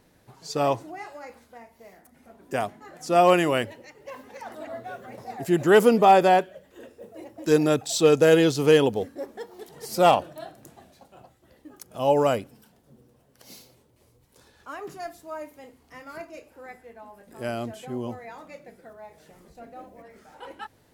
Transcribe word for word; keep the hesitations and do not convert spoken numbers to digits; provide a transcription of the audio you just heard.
So, wet wipes back there. Yeah. So anyway, if you're driven by that, then that's uh, that is available. So, all right. I'm Jeff's wife, and, and I get corrected all the time. Yeah, so don't worry, I'll get the correction. So don't worry about it.